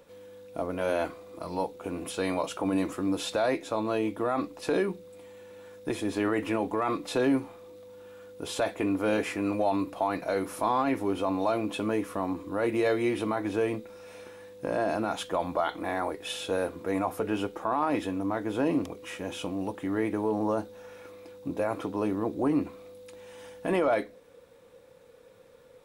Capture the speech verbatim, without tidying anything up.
having a, a look and seeing what's coming in from the States on the Grant two. This is the original Grant two. The second version one point oh five was on loan to me from Radio User magazine, uh, and that's gone back now. It's uh, been offered as a prize in the magazine, which uh, some lucky reader will uh, undoubtedly win. Anyway,